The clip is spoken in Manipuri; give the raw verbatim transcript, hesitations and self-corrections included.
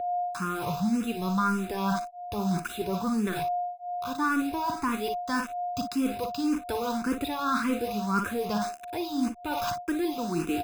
ꯊꯥ ꯑꯍꯨꯝꯒꯤ ꯃꯃꯥꯡꯗ ꯇꯧꯈꯤꯕꯒꯨꯝꯅ ꯑꯔꯥꯟꯕ ꯇꯥꯔꯤꯛꯇ ꯇꯤꯀꯦꯠ ꯕꯨꯀꯤꯡ ꯇꯧꯔꯝꯒꯗ꯭ꯔꯥ ꯍꯥꯏꯕꯒꯤ ꯋꯥꯈꯜꯗ ꯑꯩ ꯄꯥꯈꯠꯄꯅ ꯂꯣꯏꯔꯦ꯫